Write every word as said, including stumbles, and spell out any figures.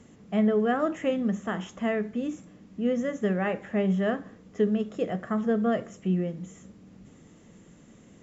and a well-trained massage therapist uses the right pressure to make it a comfortable experience